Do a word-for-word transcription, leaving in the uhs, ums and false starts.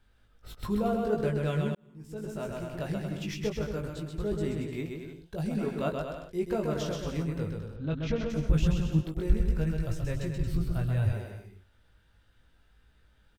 स्थूलांत्र दंडाणू निसलसारखी काही विशिष्ट प्रकारची प्रजैविके काही लोकात एका वर्षापर्यंत लक्षण उपशम उत्प्रेरित करीत असल्याचे दिसून आले आहे.